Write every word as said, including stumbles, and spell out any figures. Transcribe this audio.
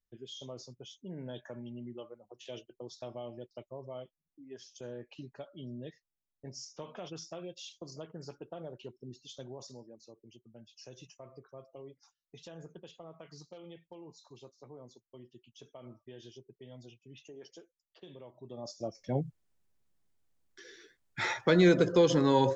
wyższym, ale są też inne kamienie milowe, no chociażby ta ustawa wiatrakowa i jeszcze kilka innych. Więc to każe stawiać pod znakiem zapytania takie optymistyczne głosy mówiące o tym, że to będzie trzeci, czwarty kwartał. I chciałem zapytać pana tak zupełnie po ludzku, że abstrahując od polityki, czy pan wierzy, że te pieniądze rzeczywiście jeszcze w tym roku do nas trafią? Panie redaktorze, no